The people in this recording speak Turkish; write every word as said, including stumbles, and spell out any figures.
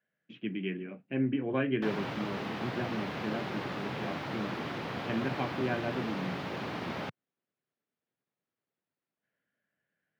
gibi geliyor. Hem bir olay geliyor başıma hiç yapmadık şeyler hem de farklı yerlerde bulunuyor.